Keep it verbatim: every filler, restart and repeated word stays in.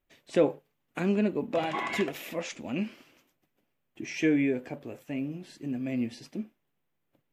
So I'm going to go back to the first one to show you a couple of things in the menu system.